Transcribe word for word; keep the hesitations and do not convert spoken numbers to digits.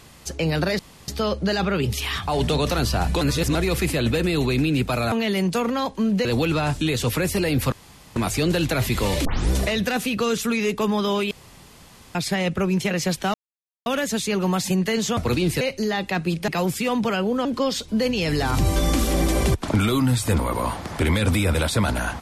en el resto de la provincia. Autocotransa, concesionario oficial B M W Mini para la... Con el entorno de... de Huelva les ofrece la información del tráfico. El tráfico es fluido y cómodo y las eh, provinciales hasta ahora, es así algo más intenso. La provincia de la capital, caución por algunos bancos de niebla. Lunes de nuevo, primer día de la semana.